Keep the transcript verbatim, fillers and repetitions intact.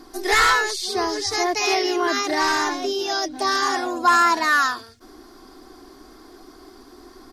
Zdravo slušateljima Radio Daruvara.